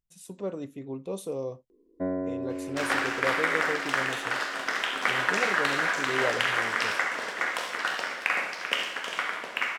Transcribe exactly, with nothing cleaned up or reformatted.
Es súper dificultoso el acceder a psicoterapeuta, todo tipo, no sé. ¿Qué me recomendás que le diga a los médicos?